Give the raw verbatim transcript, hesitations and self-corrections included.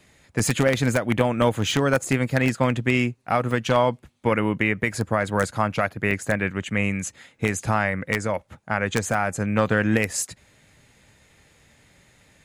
The situation is that we don't know for sure that Stephen Kenny is going to be out of a job, but it would be a big surprise were his contract to be extended, which means his time is up. And it just adds another list